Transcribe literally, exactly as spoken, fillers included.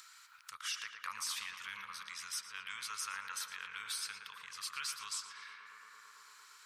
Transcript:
Da steckt ganz viel drin, also dieses Erlösersein, dass wir erlöst sind durch Jesus Christus.